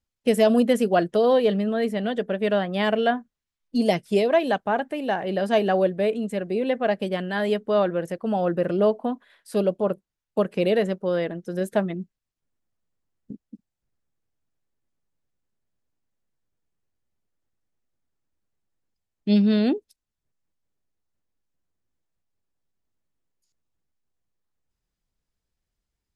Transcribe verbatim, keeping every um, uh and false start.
que sea muy desigual todo y él mismo dice, no, yo prefiero dañarla y la quiebra y la parte y la, y la, o sea, y la vuelve inservible para que ya nadie pueda volverse como a volver loco solo por, por querer ese poder. Entonces también, ujú,